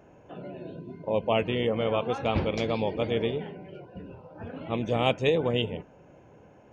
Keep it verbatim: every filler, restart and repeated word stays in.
और पार्टी हमें वापस काम करने का मौका दे रही है। हम जहां थे वहीं हैं।